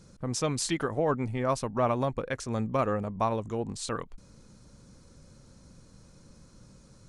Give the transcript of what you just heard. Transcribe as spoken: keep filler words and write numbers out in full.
From some secret hoarding, he also brought a lump of excellent butter and a bottle of golden syrup.